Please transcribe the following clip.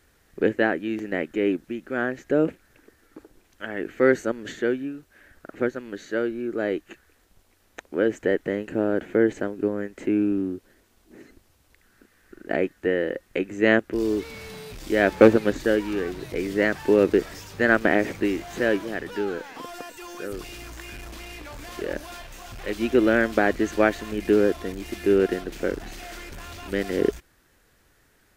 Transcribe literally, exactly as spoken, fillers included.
without using that gay beat grind stuff. Alright, first I'm gonna show you. First I'm gonna show you like what's that thing called? First I'm going to like the example. Yeah, first I'm gonna show you an example of it. Then I'm gonna actually tell you how to do it. So yeah, if you could learn by just watching me do it, then you could do it in the first minute.